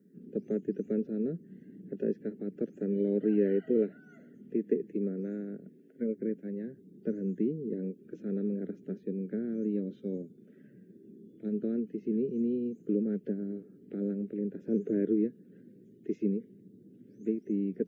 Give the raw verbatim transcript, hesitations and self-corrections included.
tepat di depan sana ada eskavator dan lori, ya itulah titik di mana rel keretanya terhenti yang ke sana mengarah stasiun Kaliyoso. Pantauan di sini ini belum ada palang pelintasan baru ya di sini. Tapi di